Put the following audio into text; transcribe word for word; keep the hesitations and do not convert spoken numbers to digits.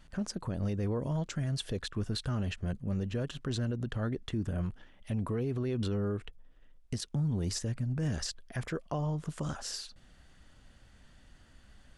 Consequently, they were all transfixed with astonishment when the judges presented the target to them and gravely observed, "It's only second best, after all the fuss."